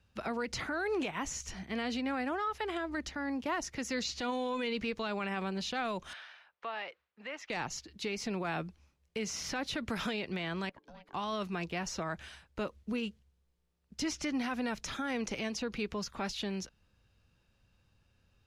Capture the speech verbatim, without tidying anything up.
a return guest. And as you know, I don't often have return guests because there's so many people I want to have on the show. But this guest, Jason Webb, is such a brilliant man, like, like all of my guests are. But we just didn't have enough time to answer people's questions